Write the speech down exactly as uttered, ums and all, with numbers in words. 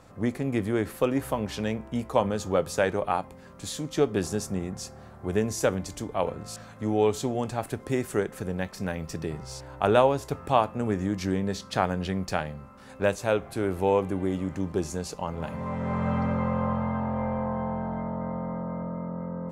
We can give you a fully functioning e-commerce website or app to suit your business needs within seventy-two hours. You also won't have to pay for it for the next ninety days. Allow us to partner with you during this challenging time. Let's help to evolve the way you do business online.